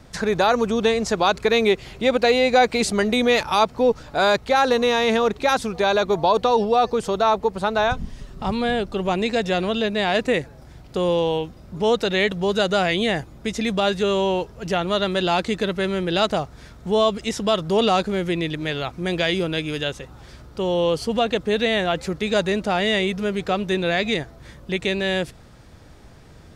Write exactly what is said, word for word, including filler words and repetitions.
खरीदार मौजूद हैं, इनसे बात करेंगे। ये बताइएगा कि इस मंडी में आपको आ, क्या लेने आए हैं और क्या सूरत हाल है? कोई भाव ताव हुआ, कोई सौदा आपको पसंद आया? हम कुर्बानी का जानवर लेने आए थे तो बहुत रेट बहुत ज़्यादा हाई हैं। पिछली बार जो जानवर हमें लाख एक रुपये में मिला था वो अब इस बार दो लाख में भी नहीं मिल रहा, महंगाई होने की वजह से। तो सुबह के फिर रहे हैं, आज छुट्टी का दिन था, आए हैं, ईद में भी कम दिन रह गए हैं, लेकिन